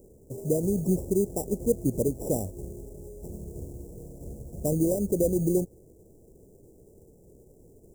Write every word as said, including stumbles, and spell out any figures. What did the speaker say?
Dani justru tak ikut diperiksa. Panggilan ke Dani belum